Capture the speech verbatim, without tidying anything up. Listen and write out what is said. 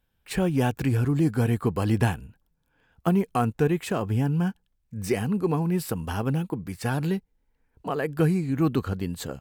क्ष यात्रीहरूले गरेको बलिदान अनि अन्तरिक्ष अभियानमा ज्यान गुमाउने सम्भावनाको विचारले मलाई गहिरो दुःख दिन्छ।